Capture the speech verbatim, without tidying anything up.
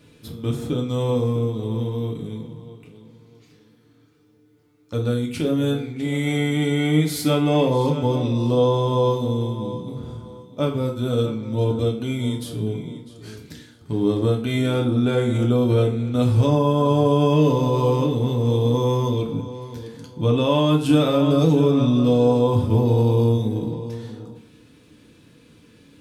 بثنائك عليك مني سلام الله أبدا ما بقيت وبقي الليل والنهار ولا جعله الله